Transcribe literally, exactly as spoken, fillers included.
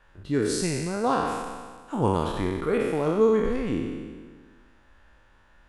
You have saved my life. I will not be ungrateful. I will repay you.